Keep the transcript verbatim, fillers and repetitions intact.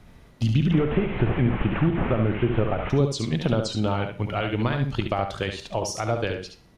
Die Bibliothek des Instituts sammelt Literatur zum internationalen und allgemeinen Privatrecht aus aller Welt.